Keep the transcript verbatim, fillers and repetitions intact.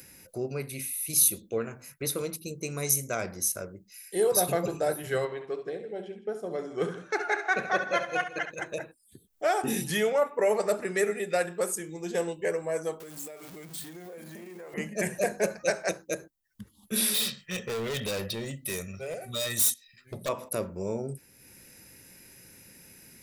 Como é difícil pôr na... Principalmente quem tem mais idade, sabe? Eu, na faculdade jovem, tô tendo, imagina o pessoal mais idoso. Ah, de uma prova da primeira unidade para a segunda, já não quero mais o aprendizado contínuo, imagina alguém. É verdade, eu entendo. É? Mas o papo tá bom.